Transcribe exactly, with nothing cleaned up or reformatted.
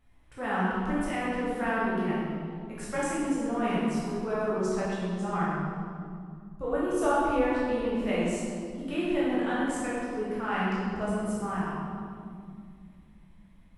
Frowned, Prince Anakil frowned again, expressing his annoyance with whoever was touching his arm. But when he saw Pierre's beaming face, he gave him an unexpectedly kind and pleasant smile.